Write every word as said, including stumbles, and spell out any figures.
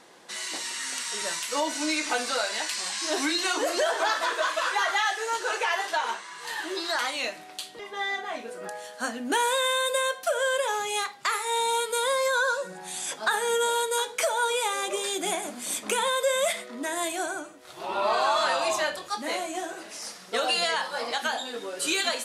너 분위기 반전 아니야? 어. 울려 울려. 야야 누군 그렇게 안 했다. 이건 아니에요. 얼마나 이거잖아. 얼마나 풀어야 아나요? 얼마나 커야 그대가 되나요? 아 여기 진짜 똑같아. 여기가 약간 뒤에가 있어.